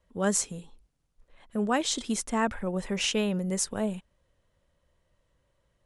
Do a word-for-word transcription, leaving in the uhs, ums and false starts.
Was he? And why should he stab her with her shame in this way?